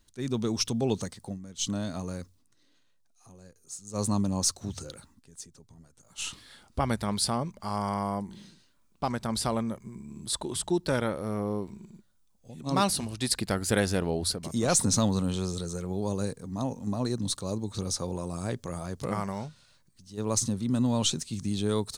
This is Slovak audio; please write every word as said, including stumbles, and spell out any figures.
v tej dobe už to bolo také komerčné, ale, ale zaznamenal skúter, keď si to pamätáš. Pamätám sa a pamätám sa len skú, skúter, uh, mal, mal som ho vždycky tak s rezervou u seba. Jasné, samozrejme, že s rezervou, ale mal, mal jednu skladbu, ktorá sa volala Hyper Hyper, áno. Kde vlastne vymenoval všetkých dí džejov,